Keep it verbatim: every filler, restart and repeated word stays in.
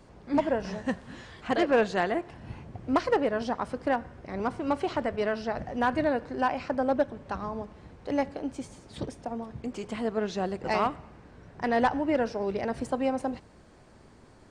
ما برجع. حدا بيرجع لك؟ ما حدا بيرجع على فكره، يعني ما في ما في حدا بيرجع، نادرا تلاقي حدا لبق بالتعامل، بتقول لك انت سوء استعمال. انت انت حدا بيرجع لك قطعه؟ انا لا مو بيرجعوا لي، انا في صبيه مثلا